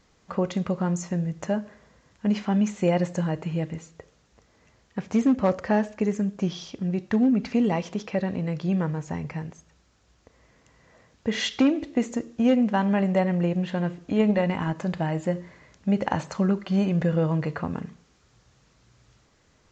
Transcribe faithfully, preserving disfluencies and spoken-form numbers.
Coaching-Programms für Mütter und ich freue mich sehr, dass du heute hier bist. Auf diesem Podcast geht es um dich und wie du mit viel Leichtigkeit und Energie Mama sein kannst. Bestimmt bist du irgendwann mal in deinem Leben schon auf irgendeine Art und Weise mit Astrologie in Berührung gekommen.